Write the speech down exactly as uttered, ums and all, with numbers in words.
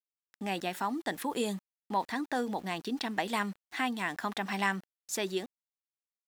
Ngày giải phóng tỉnh Phú Yên, một tháng tư một nghìn chín trăm bảy mươi lăm đến hai nghìn không trăm hai mươi lăm sẽ diễn